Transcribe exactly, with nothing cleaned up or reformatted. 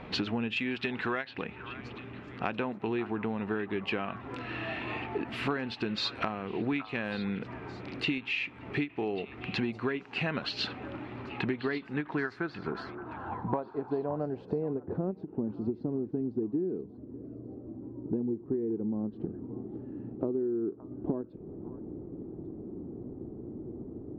This is when it's used incorrectly. I don't believe we're doing a very good job. For instance, uh, we can teach people to be great chemists, to be great nuclear physicists, but if they don't understand the consequences of some of the things they do, then we've created a monster. Other parts